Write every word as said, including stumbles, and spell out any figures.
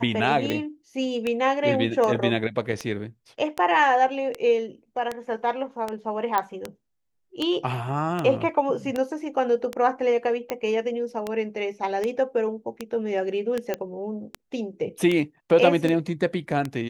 Vinagre. perejil, sí, vinagre, ¿El, un vi- el chorro. vinagre para qué sirve? Es para darle el, para resaltar los sa- los sabores ácidos. Y es que Ah, como, si no sé si cuando tú probaste la yaca viste que ella tenía un sabor entre saladito, pero un poquito medio agridulce, como un tinte. sí, pero también Es, tenía un tinte picante